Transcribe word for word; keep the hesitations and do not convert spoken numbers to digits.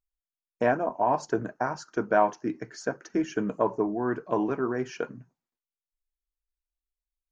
Anna Austen asked about the acceptation of the word alliteration.